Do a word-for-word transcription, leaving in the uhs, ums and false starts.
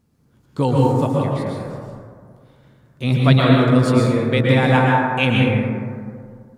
Go fuck yourself. En español traducido, vete a la M.